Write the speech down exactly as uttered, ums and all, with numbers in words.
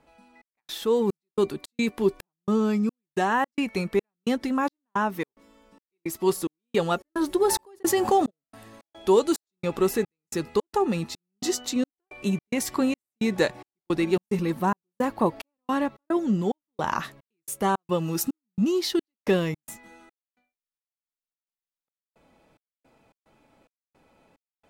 Cachorros de todo tipo, tamanho, idade e temperamento imaginável. Eles possuíam apenas duas coisas em comum. Todos tinham procedência totalmente distinta e desconhecida, e poderiam ser levados a qualquer hora para um novo lar. Estávamos no nicho de cães.